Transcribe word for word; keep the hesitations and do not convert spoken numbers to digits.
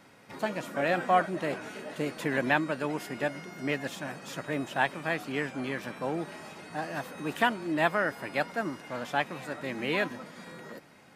I think it's very important to, to, to remember those who did made the supreme sacrifice years and years ago. Uh, we can't never forget them for the sacrifice that they made.